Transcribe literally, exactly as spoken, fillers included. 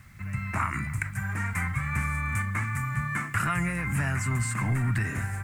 Prange versus Rudel.